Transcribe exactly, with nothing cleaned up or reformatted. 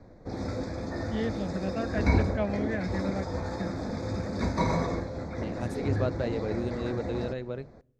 ये सोच रहा था टेंशन कम हो गया कि जरा हंसी किस बात पे आई है भाई, तुझे मुझे बताइए जरा एक बार।